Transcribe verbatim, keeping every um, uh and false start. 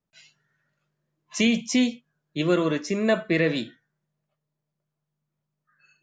சீச்சீ இவர் ஒரு சின்னப் பிறவி.